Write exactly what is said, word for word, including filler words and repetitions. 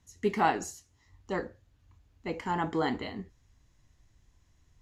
because they're they kind of blend in.